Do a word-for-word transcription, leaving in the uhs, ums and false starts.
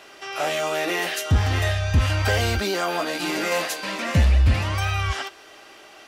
Are you in it? Baby, I wanna get it.